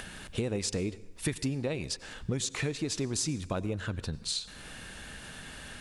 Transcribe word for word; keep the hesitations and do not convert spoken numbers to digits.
Here they stayed fifteen days, most courteously received by the inhabitants.